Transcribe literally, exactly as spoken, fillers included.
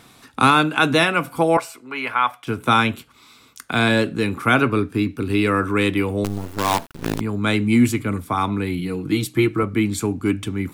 And, and then, of course, we have to thank uh, the incredible people here at Radio Home of Rock. You know, my music and family, you know, these people have been so good to me